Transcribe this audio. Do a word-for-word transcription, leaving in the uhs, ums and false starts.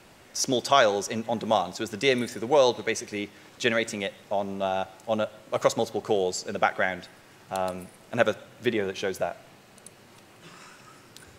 small tiles in, on demand. So as the deer move through the world, we're basically generating it on, uh, on a, across multiple cores in the background, um, and have a video that shows that.